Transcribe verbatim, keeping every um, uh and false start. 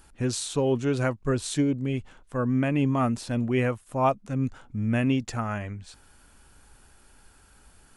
His soldiers have pursued me for many months, and we have fought them many times.